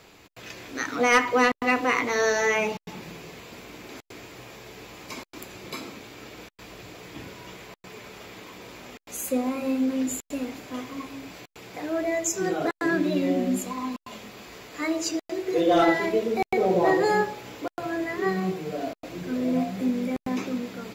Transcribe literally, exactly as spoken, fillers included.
Bạn lạc qua các bạn ơi. Giờ mình sẽ phải đau đớn suốt bao đêm dài. Hai chữ tình lại êm ấm bỏ lại. Còn là tình ra không còn